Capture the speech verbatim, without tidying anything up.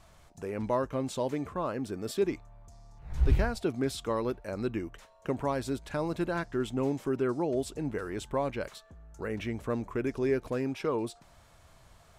They embark on solving crimes in the city. The cast of Miss Scarlet and the Duke comprises talented actors known for their roles in various projects, ranging from critically acclaimed shows